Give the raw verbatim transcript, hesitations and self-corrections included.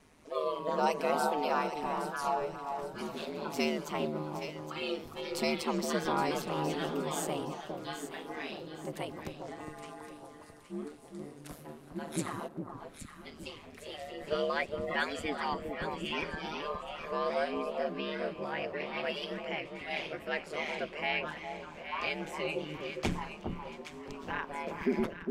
The light goes from the iPad to the table, to Thomas's eyes when he can see the table. The light bounces off, follows the beam of light reflects the peg, reflects off the peg into that.